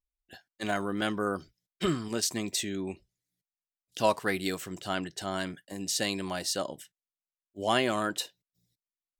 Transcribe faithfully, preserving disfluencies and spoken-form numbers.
And I remember listening to talk radio from time to time and saying to myself, why aren't